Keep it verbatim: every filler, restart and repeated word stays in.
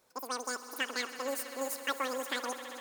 This is where we get to talk about the niche, niche, hardcore and niche category.